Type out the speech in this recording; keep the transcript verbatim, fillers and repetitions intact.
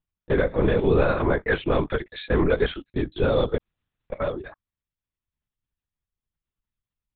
era coneguda amb aquest nom perquè sembla que s'utilitzava per la ràbia.